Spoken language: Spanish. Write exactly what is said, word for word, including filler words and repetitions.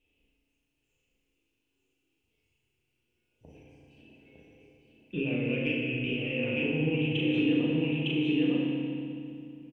La verdad que ni idea. ¿Cómo me has dicho que se llama? ¿Cómo has dicho que se llama?